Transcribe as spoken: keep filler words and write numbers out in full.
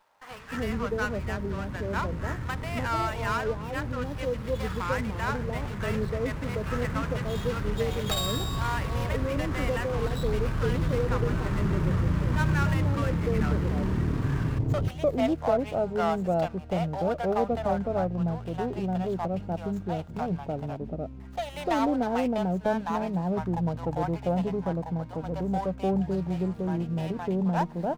ಹೆಂಗಿದೆ ಹೊಸ ವಿನಾಶೋಧನ ಮತ್ತೆ ಯಾರು ವಿನಾ ಸೋಚ್ಗೆ ವಿಸಿಟ್ ಮಾಡಿಲ್ಲ ದಯವಿಟ್ಟು ಏನೇನು ಸಿಗುತ್ತೆ ಎಲ್ಲ ತೋರಿಸ್ತೀನಿ ಕಮ್ ನಾವು ಲೆಟ್ಸ್ ಗೋ ಸೊ ಇಲ್ಲಿ ಸೆಲ್ಫ್ ಆರ್ಡರಿಂಗ್ ಸಿಸ್ಟಮ್ ಇದೆ. ಓವರ್ ದ ಕೌಂಟರ್ ಆರ್ಡರ್ ಮಾಡ್ಬೋದು, ಇಲ್ಲಾಂದ್ರೆ ಈ ಥರ ಶಾಪಿಂಗ್ ಕಿಯಾಸ್ಕ್ನ ಇನ್ಸ್ಟಾಲ್ ಮಾಡಿದ್ದಾರೆ. ಸೊ ಇಲ್ಲಿ ನಾವೇ ನಮ್ಮ ಐಟಮ್ಸ್ನ ನಾವೇ ಚೂಸ್ ಮಾಡ್ಕೋಬೋದು, ಕ್ವಾಂಟಿಟಿ ಸೆಲೆಕ್ಟ್ ಮಾಡ್ಕೋಬೋದು, ಮತ್ತು ಫೋನ್ಪೇ ಗೂಗಲ್ ಪೇ ಯೂಸ್ ಮಾಡಿ ಪೇ ಮಾಡಿ ಕೂಡ